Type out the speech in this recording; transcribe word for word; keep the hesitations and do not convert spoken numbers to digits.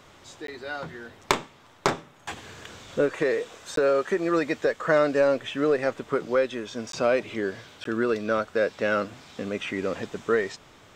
stays out here. Okay, so couldn't really get that crown down because you really have to put wedges inside here to really knock that down and make sure you don't hit the brace.